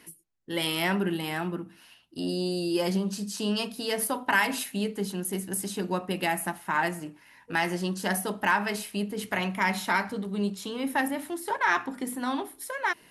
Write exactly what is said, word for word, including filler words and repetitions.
Lembro, lembro. E a gente tinha que assoprar as fitas. Não sei se você chegou a pegar essa fase, mas a gente assoprava as fitas para encaixar tudo bonitinho e fazer funcionar, porque senão não funcionava.